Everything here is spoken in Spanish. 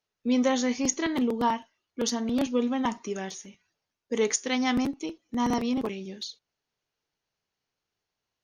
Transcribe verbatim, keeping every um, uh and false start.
Mientras registran el lugar, los anillos vuelven a activarse, pero extrañamente nada viene por ellos.